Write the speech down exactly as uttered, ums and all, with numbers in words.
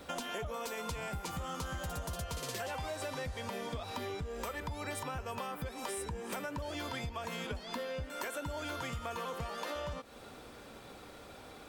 They go lenye. Now your praise make me move. Lord, you put a smile on my face. And I know you be my healer. Yes, I know you be my lover.